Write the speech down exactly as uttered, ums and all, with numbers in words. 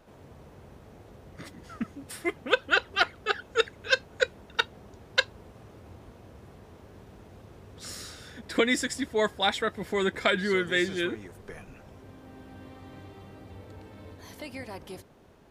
twenty sixty-four flashback before the Kaiju so invasion. This is where you've been. I figured I'd give.